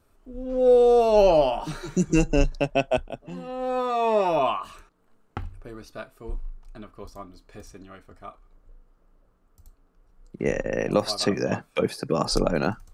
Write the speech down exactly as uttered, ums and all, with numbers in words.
Whoa. Oh. Be respectful. And of course, I'm just pissing UEFA Cup. Yeah, lost two there, both to Barcelona.